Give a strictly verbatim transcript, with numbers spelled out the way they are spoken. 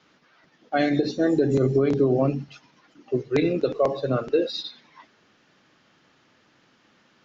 I understand that you're going to want to ring the cops in on this?